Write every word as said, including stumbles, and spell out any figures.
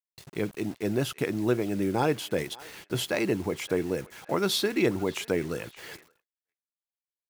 in, in this in living in the United States, the state in which they live, or the city in which they live.